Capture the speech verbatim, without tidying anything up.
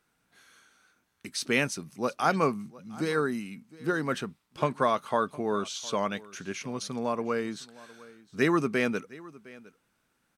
expansive. I'm a very, very much a punk rock, hardcore, sonic traditionalist in a lot of ways. They were the band that